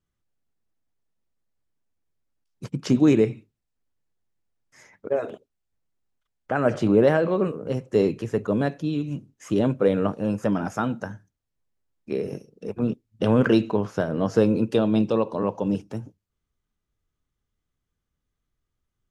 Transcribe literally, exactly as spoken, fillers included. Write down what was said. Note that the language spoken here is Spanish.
Chigüire. Bueno, claro, el chigüire es algo este, que se come aquí siempre en, los- en Semana Santa, que es muy, es muy rico, o sea, no sé en qué momento lo, lo comiste.